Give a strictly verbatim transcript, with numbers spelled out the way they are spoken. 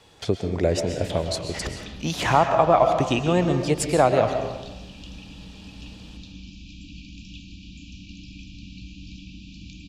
Absolut im gleichen Erfahrungshorizont. Ich habe aber auch Begegnungen und jetzt gerade auch